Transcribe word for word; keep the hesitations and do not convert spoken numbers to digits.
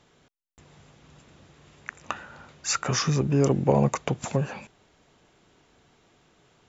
скажи сбербанк тупой